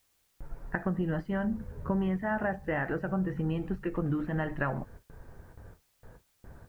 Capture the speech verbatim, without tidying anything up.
A continuación, comienza a rastrear los acontecimientos que conducen al trauma.